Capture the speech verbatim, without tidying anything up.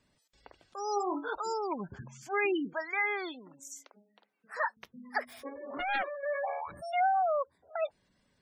Ooh, ooh, free balloons! No! My